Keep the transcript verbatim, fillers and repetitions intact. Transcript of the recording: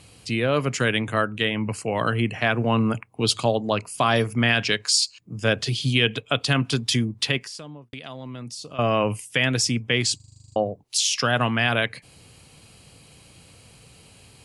idea of a trading card game before. He'd had one that was called like Five Magics that he had attempted to take some of the elements of fantasy baseball Strat-O-Matic